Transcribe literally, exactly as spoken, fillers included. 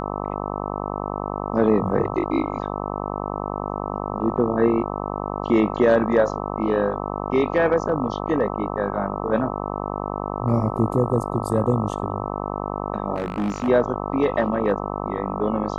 अरे भाई, अभी तो भाई के के आर भी आ सकती है। के के आर वैसा मुश्किल है, के के आर का आना तो है ना। हाँ, के के आर का कुछ ज्यादा ही मुश्किल है। हाँ, डी सी आ सकती है, एम आई आ सकती है, इन दोनों में से